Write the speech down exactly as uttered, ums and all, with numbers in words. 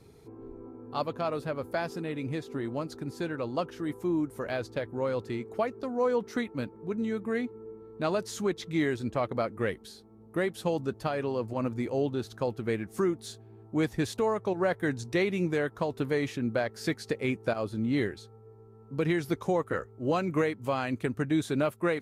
Avocados have a fascinating history, once considered a luxury food for Aztec royalty. Quite the royal treatment, wouldn't you agree? Now let's switch gears and talk about grapes. Grapes hold the title of one of the oldest cultivated fruits, with historical records dating their cultivation back six to eight thousand years. But here's the corker. One grapevine can produce enough grapes